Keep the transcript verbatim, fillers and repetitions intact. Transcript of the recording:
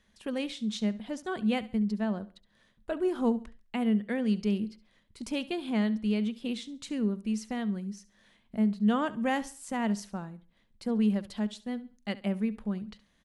This relationship has not yet been developed, but we hope, at an early date, to take in hand the education too of these families, and not rest satisfied till we have touched them at every point.